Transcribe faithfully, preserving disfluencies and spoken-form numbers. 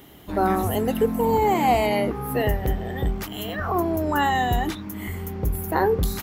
Wow, and look at that. Ew. So cute.